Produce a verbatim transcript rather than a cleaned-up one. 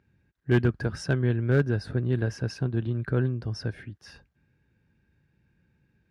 Le docteur Samuel Mudd a soigné l'assassin de Lincoln dans sa fuite.